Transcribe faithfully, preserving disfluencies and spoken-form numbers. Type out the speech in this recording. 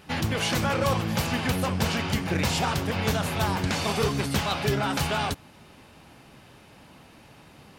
Бывший народ, смеются мужики, кричат им не до сна, но вдруг из темноты раздал